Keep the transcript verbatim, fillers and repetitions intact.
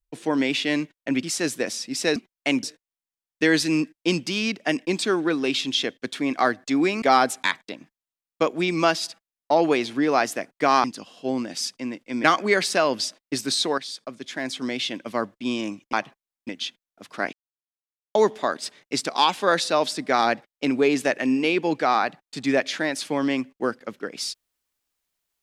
formation. And he says this, he says, and there is an, indeed an interrelationship between our doing, God's acting. But we must always realize that God into wholeness in the image. Not we ourselves is the source of the transformation of our being, God, image of Christ. Our part is to offer ourselves to God in ways that enable God to do that transforming work of grace.